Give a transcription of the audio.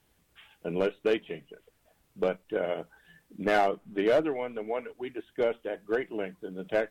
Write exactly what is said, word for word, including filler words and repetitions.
unless they change it. But uh, now the other one, the one that we discussed at great length in the tax